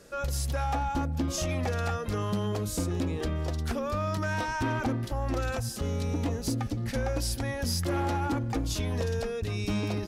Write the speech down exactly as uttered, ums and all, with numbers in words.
Stop, but you now know, singing, come out upon my sins, curse me, stop, but you know.